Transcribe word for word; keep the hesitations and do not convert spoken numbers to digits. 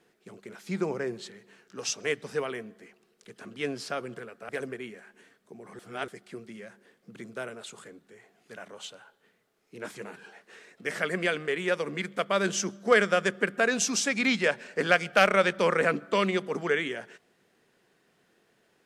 Y aunque nacido en Orense, los sonetos de Valente, que también saben relatar de Almería, como los alces que un día brindaran a su gente de la rosa y nacional. Déjale mi Almería dormir tapada en sus cuerdas, despertar en sus seguirillas, en la guitarra de Torres Antonio por bulería.